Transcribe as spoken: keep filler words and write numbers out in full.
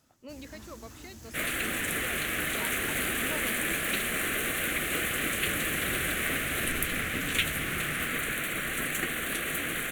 Ну, не хочу обобщать, но...